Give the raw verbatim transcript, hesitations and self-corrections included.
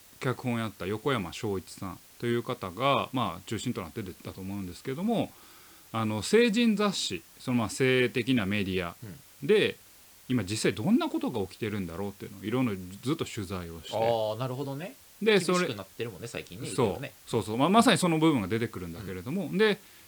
脚本をやった横山正一さんという方が、まあ、中心となって出たと思うんですけども、あの成人雑誌、そのまあ性的なメディアで、うん、今実際どんなことが起きてるんだろうっていうのをいろいろずっと取材をして、ああなるほどね、で厳しくなってるもんね最近ね。そう、ね、そうそう、まあ、まさにその部分が出てくるんだけれども、うん、で